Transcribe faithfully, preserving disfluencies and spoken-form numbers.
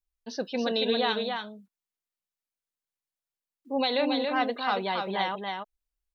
หนังสือพิมพ์วันนี้หรือยังรู้ไหมเรื่องนี้กลายเป็นข่าวใหญ่ไปแล้ว